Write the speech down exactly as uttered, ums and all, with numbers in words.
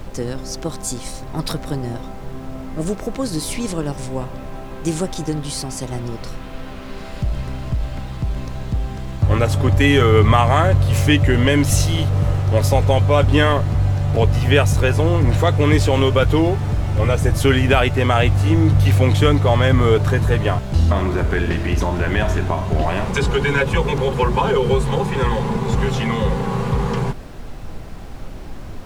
Acteurs, sportifs, entrepreneurs. On vous propose de suivre leur voie, des voies qui donnent du sens à la nôtre. On a ce côté euh, marin qui fait que même si on ne s'entend pas bien pour diverses raisons, une fois qu'on est sur nos bateaux, on a cette solidarité maritime qui fonctionne quand même euh, très très bien. On nous appelle les paysans de la mer, c'est pas pour rien. C'est ce côté nature qu'on ne contrôle pas et heureusement finalement, parce que sinon...